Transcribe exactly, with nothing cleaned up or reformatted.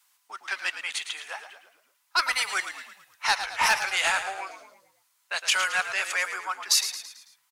would permit me to do that. I mean, he would have, happily have all that thrown up there for everyone to see.